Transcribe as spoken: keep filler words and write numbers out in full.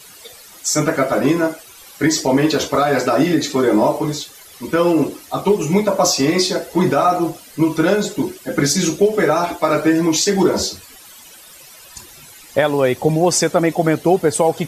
Santa Catarina, principalmente as praias da ilha de Florianópolis. Então, a todos muita paciência, cuidado, no trânsito é preciso cooperar para termos segurança. É, Lua, e como você também comentou, o pessoal que